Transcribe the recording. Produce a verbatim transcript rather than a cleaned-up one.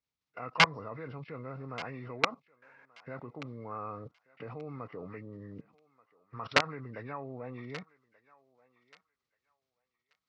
À, con của giáo viên ở trong trường cơ, nhưng mà anh ấy giấu lắm. Thế là cuối cùng, ờ, cái hôm mà, kiểu, mình mặc giáp lên mình đánh nhau với anh ấy ấy